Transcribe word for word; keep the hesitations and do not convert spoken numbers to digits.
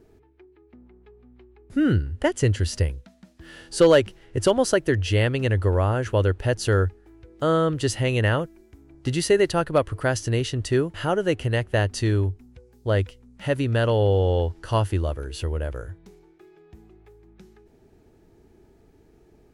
Hmm, that's interesting. So like, it's almost like they're jamming in a garage while their pets are, um, just hanging out? Did you say they talk about procrastination too? How do they connect that to, like, heavy metal coffee lovers or whatever?